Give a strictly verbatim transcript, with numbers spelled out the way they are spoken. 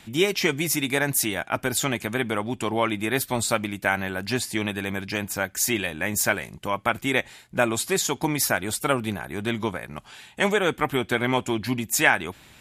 dieci avvisi di garanzia a persone che avrebbero avuto ruoli di responsabilità nella gestione dell'emergenza Xylella in Salento, a partire dallo stesso commissario straordinario del governo. È un vero e proprio terremoto giudiziario.